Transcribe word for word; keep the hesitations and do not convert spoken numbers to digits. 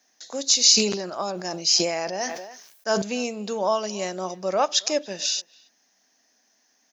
skûtsjesilen organisearre, dat wienen doe allegear noch beropskippers.